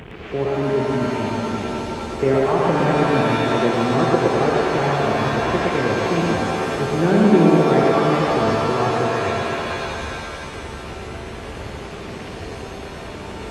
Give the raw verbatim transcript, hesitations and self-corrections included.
or individuals. They are often recognized for their remarkable art style and particular achievement, with none being like